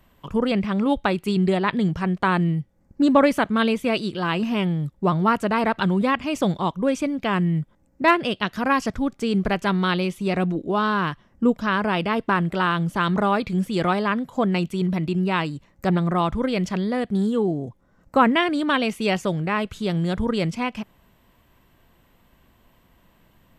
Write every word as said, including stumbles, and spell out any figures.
ทุเรียนทั้งลูกไปจีนเดือนละ หนึ่งพัน ตันมีบริษัทมาเลเซียอีกหลายแห่งหวังว่าจะได้รับอนุญาตให้ส่งออกด้วยเช่นกันด้านเอกอัครราชทูตจีนประจำมาเลเซียระบุว่าลูกค้ารายได้ปานกลาง สามร้อยถึงสี่ร้อย ล้านคนในจีนแผ่นดินใหญ่กำลังรอทุเรียนชั้นเลิศนี้อยู่ก่อนหน้านี้มาเลเซียส่งได้เพียงเนื้อทุเรียนแช่แข็ง